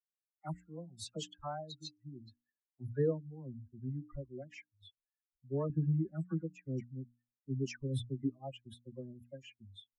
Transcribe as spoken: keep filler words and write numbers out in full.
After all, such ties as these avail more than the new predilections, more than the effort of judgment in the choice of the objects of our affections.